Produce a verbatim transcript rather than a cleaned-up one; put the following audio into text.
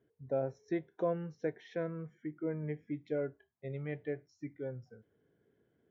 The sitcom section frequently featured animated sequences.